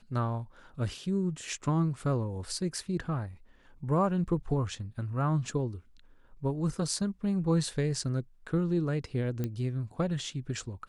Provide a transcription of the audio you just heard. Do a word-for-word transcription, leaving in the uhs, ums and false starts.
Now a huge, strong fellow of six feet high, broad in proportion and round-shouldered, but with a simpering boy's face and a curly light hair that gave him quite a sheepish look.